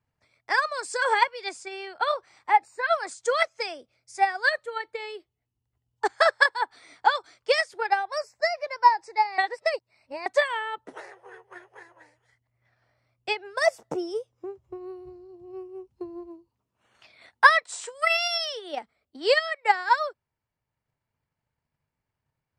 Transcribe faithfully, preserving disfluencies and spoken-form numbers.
Elmo's so happy to see you. Oh, and so is Dorothy. Say hello, Dorothy. Oh, guess what I was thinking about today? It's up. It must be a tree. You know.